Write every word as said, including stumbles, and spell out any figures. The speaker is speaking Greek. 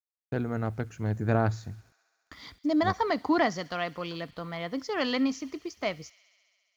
θέλουμε να παίξουμε τη δράση. Ναι, εμένα θα με κούραζε τώρα η πολλή λεπτομέρεια. Δεν ξέρω, Ελένη, εσύ τι πιστεύεις?